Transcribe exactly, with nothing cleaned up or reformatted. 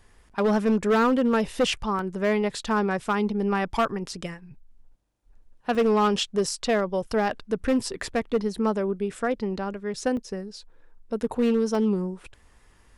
I will have him drowned in my fish pond the very next time I find him in my apartments again." Having launched this terrible threat, the prince expected his mother would be frightened out of her senses, but the queen was unmoved.